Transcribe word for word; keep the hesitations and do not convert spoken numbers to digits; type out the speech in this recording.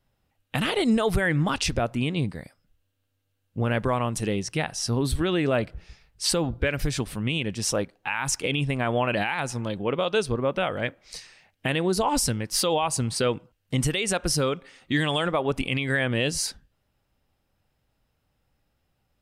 And I didn't know very much about the Enneagram when I brought on today's guest. So it was really like so beneficial for me to just like ask anything I wanted to ask. I'm like, what about this? What about that? Right? And it was awesome. It's so awesome. So in today's episode, you're going to learn about what the Enneagram is,